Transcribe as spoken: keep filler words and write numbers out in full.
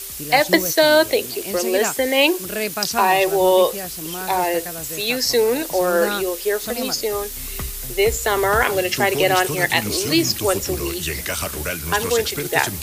episode. Thank you for listening. I will uh, see you soon, or you'll hear from me soon. This summer, I'm going to try to get on here at least once a week. I'm going to do that.